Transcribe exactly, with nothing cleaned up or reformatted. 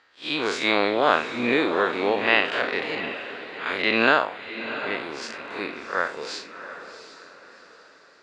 He was the only one who knew where the old man kept it hidden. I didn't know. It was completely reckless.